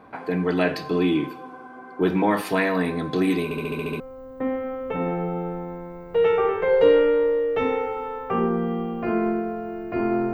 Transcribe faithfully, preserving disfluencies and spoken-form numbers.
than we're led to believe, with more flailing and bleeding.